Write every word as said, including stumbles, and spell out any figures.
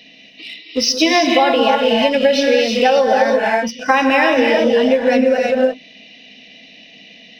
The student body at the University of Delaware is primarily an undergraduate